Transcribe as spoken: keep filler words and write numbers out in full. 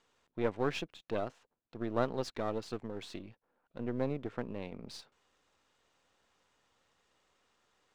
We have worshipped Death, the relentless goddess of mercy, under many different names.